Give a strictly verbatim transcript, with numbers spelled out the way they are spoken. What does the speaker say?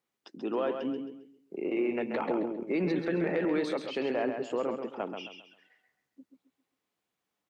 دلوقتي ينجحوه، ينزل فيلم حلو يسقط عشان العيال الصغيره ما بتفهمش.